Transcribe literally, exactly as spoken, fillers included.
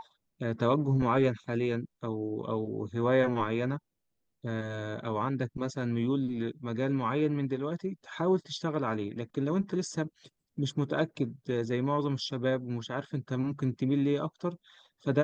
آه، توجه معين حاليا أو أو هواية معينة، آه، أو عندك مثلا ميول لمجال معين من دلوقتي تحاول تشتغل عليه. لكن لو أنت لسه مش متأكد، آه، زي معظم الشباب، ومش عارف أنت ممكن تميل ليه أكتر، فده